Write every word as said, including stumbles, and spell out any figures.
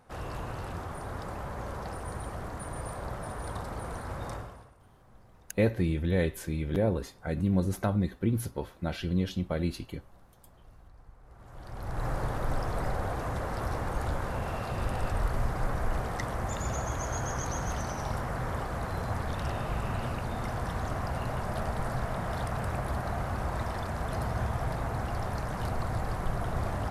Это является и являлось одним из основных принципов нашей внешней политики.